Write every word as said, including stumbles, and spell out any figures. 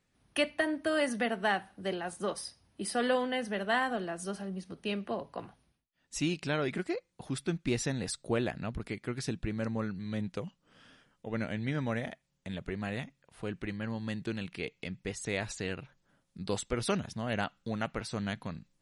¿Qué tanto es verdad de las dos? ¿Y solo una es verdad o las dos al mismo tiempo o cómo? Sí, claro, y creo que justo empieza en la escuela, ¿no? Porque creo que es el primer momento, o bueno, en mi memoria, en la primaria, fue el primer momento en el que empecé a ser dos personas, ¿no? Era una persona con